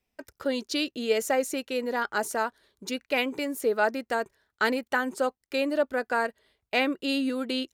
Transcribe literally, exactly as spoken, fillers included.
खंयचींय ईएसआयसी केंद्रां आसा जीं कॅन्टीन सेवा दितात आनी तांचो केंद्र प्रकार एमइयूडी.